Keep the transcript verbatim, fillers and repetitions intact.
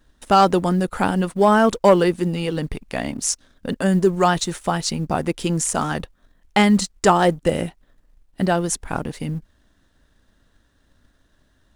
Father won the crown of Wild Olive in the Olympic Games and earned the right of fighting by the king's side, and died there, and I was proud of him.